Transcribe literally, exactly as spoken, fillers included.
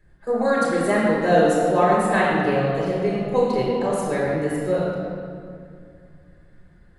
Her words resembled those of Florence Nightingale that have been quoted elsewhere in this book.